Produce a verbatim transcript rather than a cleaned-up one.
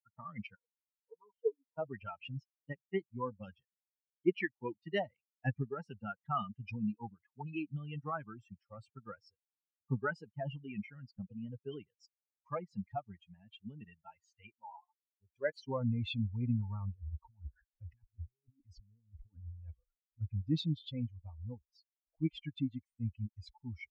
for car insurance, and they'll show you coverage options that fit your budget. Get your quote today at Progressive dot com to join the over twenty-eight million drivers who trust Progressive. Progressive Casualty Insurance Company and Affiliates. Price and coverage match limited by state law. With threats to our nation waiting around every corner, adaptability is more important than ever. When conditions change without notice, quick strategic thinking is crucial.